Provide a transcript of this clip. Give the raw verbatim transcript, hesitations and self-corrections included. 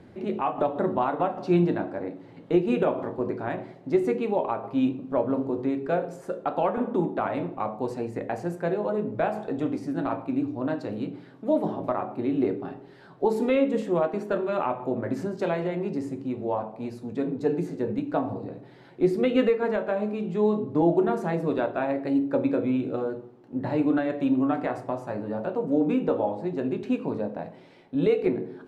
कि आप डॉक्टर बार बार चेंज ना करें, एक ही डॉक्टर को दिखाएं, जिससे कि वो आपकी प्रॉब्लम को देखकर अकॉर्डिंग टू टाइम आपको सही से असेस करे और एक बेस्ट जो डिसीजन आपके लिए होना चाहिए वो वहाँ पर आपके लिए ले पाएँ। उसमें जो शुरुआती स्तर में आपको मेडिसिन चलाई जाएंगी जिससे कि वो आपकी सूजन जल्दी से जल्दी कम हो जाए। इसमें ये देखा जाता है कि जो दोगुना साइज हो जाता है, कहीं कभी कभी ढाई गुना या तीन गुना के आसपास साइज हो जाता है, तो वो भी दवाओं से जल्दी ठीक हो जाता है। लेकिन